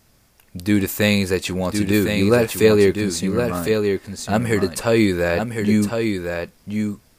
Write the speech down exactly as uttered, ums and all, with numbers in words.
do the things that you want do to do. You let failure consume your mind. I'm here to tell you that I'm here to tell you that you